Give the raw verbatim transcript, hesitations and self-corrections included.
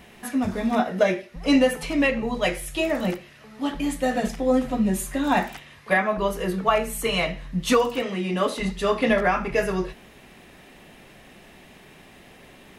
Asking my grandma, like in this timid mood, like scared, like what is that that's falling from the sky? Grandma goes, it's white sand, jokingly, you know, she's joking around because it was